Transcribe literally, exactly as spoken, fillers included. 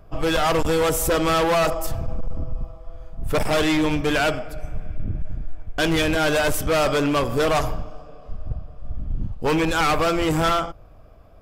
رب الأرض والسماوات، فحري بالعبد أن ينال أسباب المغفرة، ومن أعظمها